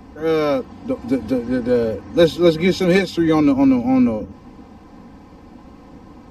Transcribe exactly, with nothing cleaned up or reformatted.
Uh, the, the, the, the, the let's let's get some history on the on the on the